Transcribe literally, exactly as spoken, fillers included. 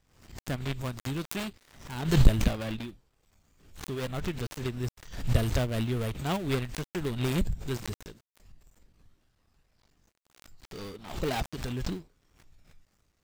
seventeen point zero three and the delta value. So we are not interested in this delta value right now, we are interested only in this distance. So now collapse it a little.